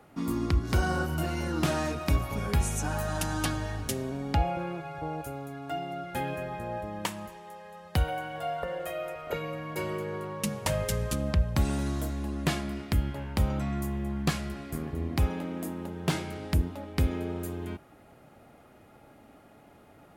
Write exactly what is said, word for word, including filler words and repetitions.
Love me like the first time.